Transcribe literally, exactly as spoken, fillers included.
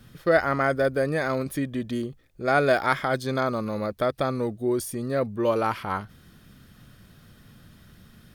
ƒe amadede nye aŋutiɖiɖi la le axadzi na nɔnɔmetata nogo si nye blɔ la xa.